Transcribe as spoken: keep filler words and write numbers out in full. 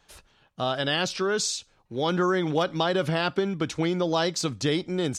Uh, an asterisk, wondering what might have happened between the likes of Dayton and